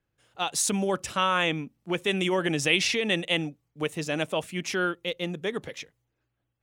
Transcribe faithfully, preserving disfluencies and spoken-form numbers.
uh, some more time within the organization and, and with his N F L future in the bigger picture?